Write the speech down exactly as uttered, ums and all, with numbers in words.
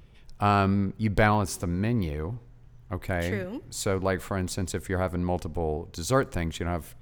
Um, you balance the menu. Okay. True. So like, for instance, if you're having multiple dessert things, you don't have